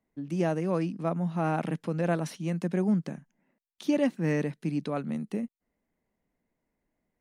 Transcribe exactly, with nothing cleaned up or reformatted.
El día de hoy vamos a responder a la siguiente pregunta. ¿Quieres ver espiritualmente?